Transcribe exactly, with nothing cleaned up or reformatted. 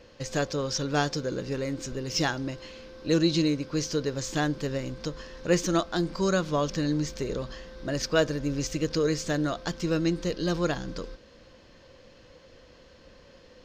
È stato salvato dalla violenza delle fiamme. Le origini di questo devastante evento restano ancora avvolte nel mistero, ma le squadre di investigatori stanno attivamente lavorando.